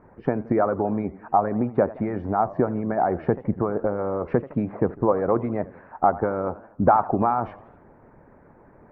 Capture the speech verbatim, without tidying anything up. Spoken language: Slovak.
utečenci alebo my, ale my ťa tiež znásilníme aj všetky tvoje, všetkých v tvojej rodine. Ak dáku máš,